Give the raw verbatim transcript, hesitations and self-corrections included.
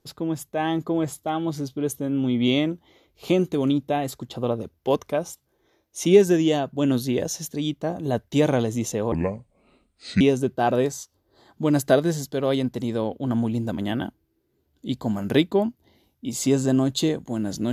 ¿Cómo están? ¿Cómo estamos? Espero estén muy bien. Gente bonita, escuchadora de podcast. Si es de día, buenos días, estrellita. La tierra les dice hola. Si es de tardes, buenas tardes. Espero hayan tenido una muy linda mañana y coman rico. Y si es de noche, buenas noches.